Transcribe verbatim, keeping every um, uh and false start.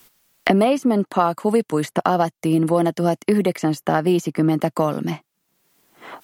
Amazement Park-huvipuisto avattiin vuonna tuhatyhdeksänsataaviisikymmentäkolme.